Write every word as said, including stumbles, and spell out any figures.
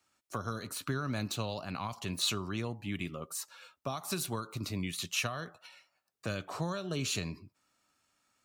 For her experimental and often surreal beauty looks, Boxx's work continues to chart the correlation